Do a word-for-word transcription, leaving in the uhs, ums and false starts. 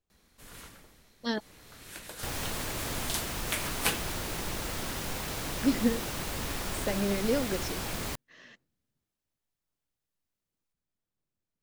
嗯。三个月六个节